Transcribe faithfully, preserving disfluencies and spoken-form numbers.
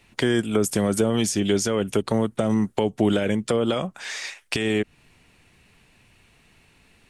que los temas de domicilio se ha vuelto como tan popular en todo lado que